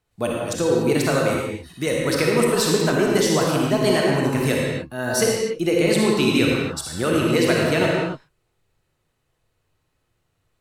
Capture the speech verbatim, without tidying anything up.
Bueno, esto hubiera estado bien. Bien, pues queremos presumir también de su agilidad en la comunicación. Ah, sí, y de que es multidioma. Español, inglés, valenciano...